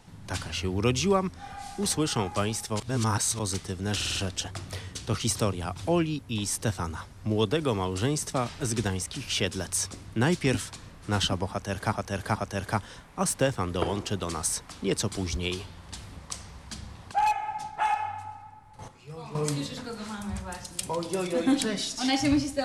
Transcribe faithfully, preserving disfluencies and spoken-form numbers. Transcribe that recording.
Taka się urodziłam, usłyszą Państwo masę pozytywne rzeczy. To historia Oli i Stefana, młodego małżeństwa z gdańskich Siedlec. Najpierw nasza bohaterka, bohaterka, bohaterka, a Stefan dołączy do nas nieco później. Słyszysz go do mamy właśnie. Ojojoj, cześć. Ona się musi